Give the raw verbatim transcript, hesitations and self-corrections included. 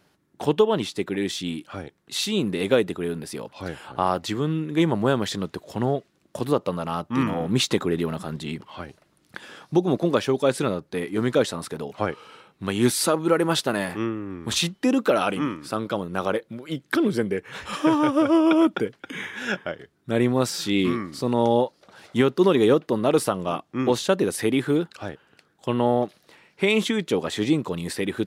言葉にしてくれるし、はい、シーンで描いてくれるんですよ、はいはい、あ自分が今モヤモヤしてるのってこのことだったんだなっていうのを見せてくれるような感じ、うんはい、僕も今回紹介するんだって読み返したんですけど、はいまあ、揺さぶられましたね、うん、もう知ってるからある意味、うん、さんかんの流れもう一巻の時点ではーってなりますし、うん、そのヨット乗りがヨットになるさんがおっしゃってたセリフ、うんはい、この編集長が主人公に言うセリフっ